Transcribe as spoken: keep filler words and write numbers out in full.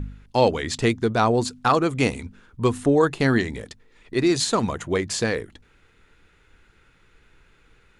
Always take the bowels out of game before carrying it. It is so much weight saved.